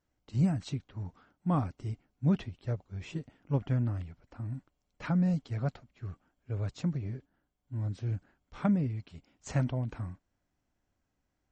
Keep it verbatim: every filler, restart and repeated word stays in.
디야 직도 마디 모두 겹것이 롭되나 유부탕 탐의 개가 톱주 러와 침부유 먼저 밤의 유기 산동탕